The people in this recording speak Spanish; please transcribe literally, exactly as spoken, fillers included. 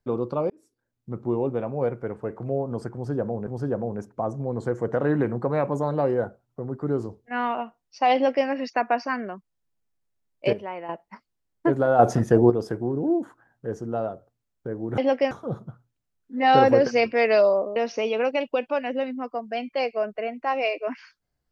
dolor otra vez, me pude volver a mover, pero fue como, no sé cómo se llama, un, cómo se llama, un espasmo, no sé, fue terrible, nunca me había pasado en la vida, fue muy curioso. No, ¿sabes lo que nos está pasando? Es ¿Qué? la edad. Es la edad, sí, seguro, seguro, uf, eso es la edad, seguro. Es lo que no, Pero fue no sé, terrible. pero no sé, yo creo que el cuerpo no es lo mismo con veinte, con treinta que con...